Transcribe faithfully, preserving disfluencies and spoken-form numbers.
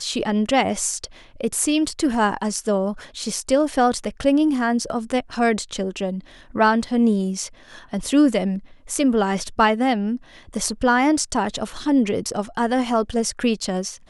she undressed, it seemed to her as though she still felt the clinging hands of the herd children round her knees, and through them, symbolized by them, the suppliant touch of hundreds of other helpless creatures,